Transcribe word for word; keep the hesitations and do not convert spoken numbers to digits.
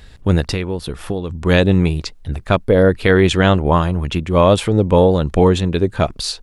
When the tables are full of bread and meat, and the cupbearer carries round wine which he draws from the bowl and pours into the cups,